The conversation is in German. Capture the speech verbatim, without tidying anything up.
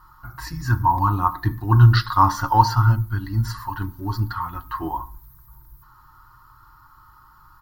Als diese Mauer lag die Brunnenstraße außerhalb Berlins vor dem Rosenthaler Tor.